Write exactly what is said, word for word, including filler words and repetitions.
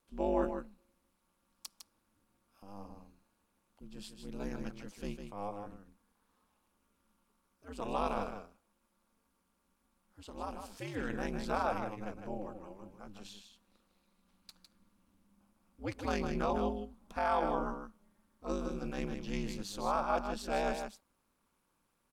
born. Um, we just we lay them at your feet, Father. There's a lot of there's a lot of fear and anxiety on that board, Lord. I just we claim no power other than the name of Jesus. So I, I just ask